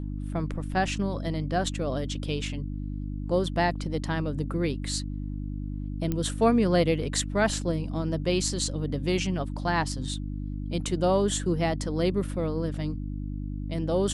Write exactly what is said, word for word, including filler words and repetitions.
from professional and industrial education goes back to the time of the Greeks and was formulated expressly on the basis of a division of classes into those who had to labor for a living and those